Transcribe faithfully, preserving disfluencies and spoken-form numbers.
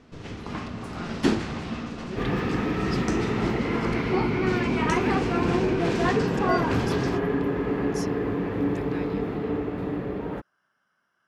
и так далее.